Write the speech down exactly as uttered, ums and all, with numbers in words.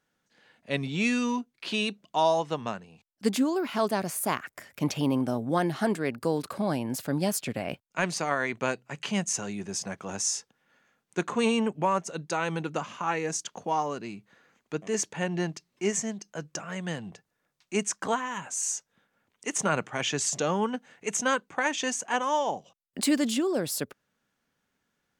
And you keep all the money. The jeweler held out a sack containing the one hundred gold coins from yesterday. I'm sorry, but I can't sell you this necklace. The queen wants a diamond of the highest quality, but this pendant isn't a diamond. It's glass. It's not a precious stone. It's not precious at all. To the jeweler's surprise,